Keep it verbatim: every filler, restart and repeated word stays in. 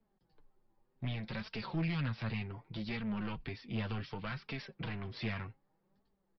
Mientras que Julio Nazareno, Guillermo López y Adolfo Vázquez renunciaron.